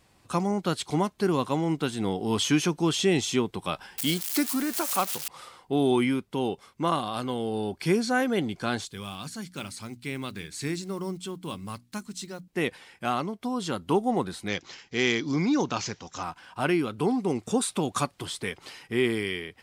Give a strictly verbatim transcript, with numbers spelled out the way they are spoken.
若者たち、困ってる若者たちの就職を支援しようとか言ってくれたかと言うと、まあ、あの経済面に関しては朝日から産経まで政治の論調とは全く違って、あの当時はどこもですね、えー、海を出せとか、あるいはどんどんコストをカットして、えー